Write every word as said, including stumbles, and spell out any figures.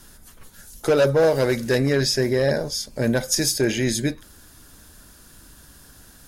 Collabore avec Daniel Seghers, un artiste jésuite.